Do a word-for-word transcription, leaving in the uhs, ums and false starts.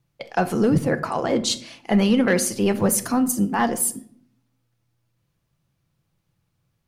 of Luther College and the University of Wisconsin-Madison.